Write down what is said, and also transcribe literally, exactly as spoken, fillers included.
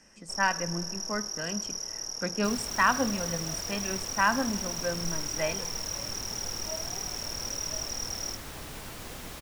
sabe, é muito importante, porque eu estava me olhando no espelho, eu estava me julgando mais velha.